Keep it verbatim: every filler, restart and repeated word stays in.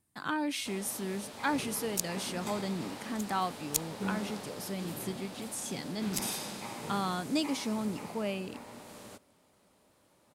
二十岁二十岁的时候的你看到比如二十九岁你辞职之前的你，呃，那个时候你会